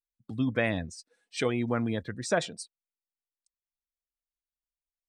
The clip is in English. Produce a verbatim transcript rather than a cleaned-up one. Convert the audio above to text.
blue bands showing you when we entered recessions.